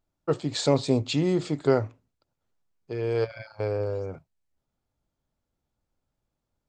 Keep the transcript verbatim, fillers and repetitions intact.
A ficção científica, é, é,